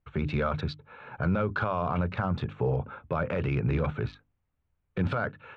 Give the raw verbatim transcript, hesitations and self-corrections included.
graffiti artist, and no car unaccounted for by Eddie in the office. In fact,